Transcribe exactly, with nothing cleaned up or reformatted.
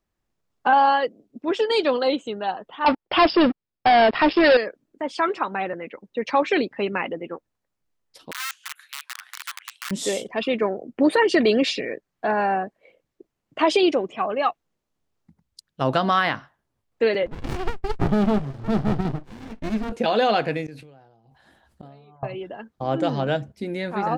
呃，不是那种类型的，它它是呃它是在商场卖的那种，就超市里可以买的那种。对，它是一种不算是零食，呃，它是一种调料。老干妈呀。对对。你说调料了，肯定就出来了。可以可以的。好的好的，今天非常